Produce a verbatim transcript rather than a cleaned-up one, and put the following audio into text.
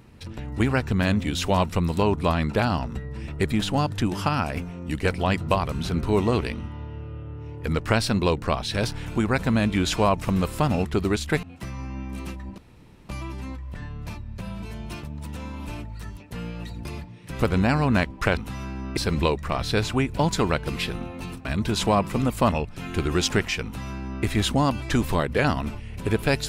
We recommend you swab from the load line down. If you swab too high, you get light bottoms and poor loading. In the press and blow process, we recommend you swab from the funnel to the restrict. For the narrow neck press and blow process, we also recommend to swab from the funnel to the restriction. If you swab too far down, it affects